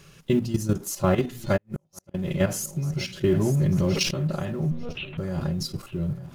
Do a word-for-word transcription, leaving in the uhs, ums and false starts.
In diese Zeit fallen auch seine ersten Bestrebungen, in Deutschland eine Umsatzsteuer einzuführen.